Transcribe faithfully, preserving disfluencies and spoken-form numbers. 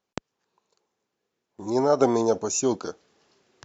не надо меня посилка